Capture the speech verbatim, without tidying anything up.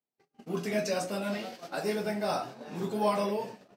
పూర్తిగా చేస్తానని, అదేవిధంగా మురుకువాడలో